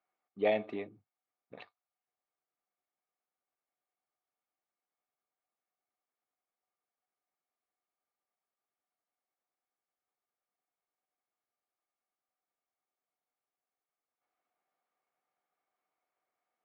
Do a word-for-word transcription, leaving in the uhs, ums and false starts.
Ya entiendo. Dale.